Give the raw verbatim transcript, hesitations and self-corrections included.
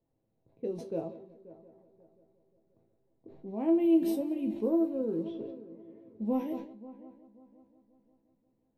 Okay, let's go. Why am I eating so many burgers? What?